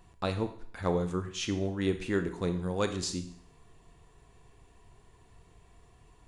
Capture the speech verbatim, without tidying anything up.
I hope, however, she will reappear to claim her legacy.